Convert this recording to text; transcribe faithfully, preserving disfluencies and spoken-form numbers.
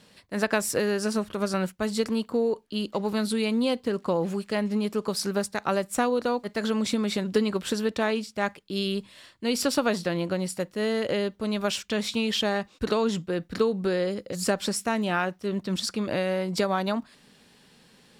Ten zakaz został wprowadzony w październiku i obowiązuje nie tylko w weekendy, nie tylko w Sylwestra, ale cały rok. Także musimy się do niego przyzwyczaić, tak, i, no i stosować do niego niestety, ponieważ wcześniejsze prośby, próby zaprzestania tym, tym wszystkim działaniom